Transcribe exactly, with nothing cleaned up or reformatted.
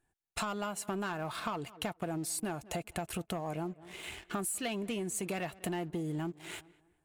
Pallas var nära att halka på den snötäckta trottoaren. Han slängde in cigaretterna i bilen